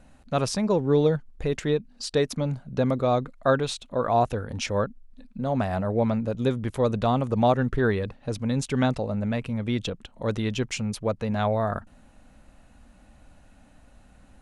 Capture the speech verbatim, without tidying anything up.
Not a single ruler, patriot, statesman, demagogue, artist, or author, in short, no man or woman that lived before the dawn of the modern period has been instrumental in the making of Egypt, or the Egyptians what they now are.